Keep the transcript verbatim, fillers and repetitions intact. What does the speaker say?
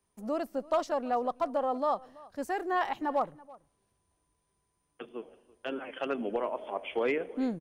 دور ال ستاشر لو لا قدر الله خسرنا احنا بره. بالظبط، ده اللي هيخلي المباراه اصعب شويه.